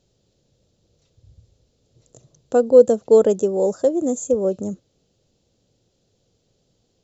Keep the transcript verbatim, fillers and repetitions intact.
погода в городе волхове на сегодня